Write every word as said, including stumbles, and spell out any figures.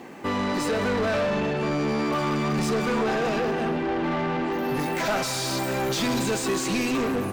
is everywhere, is everywhere, because Jesus is here.